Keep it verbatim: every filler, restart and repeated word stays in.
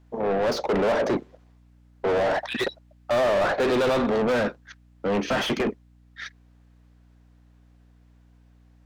واسكن لوحدي واحتاج اه احتاج ان انا اطبخ بقى، ما ينفعش كده.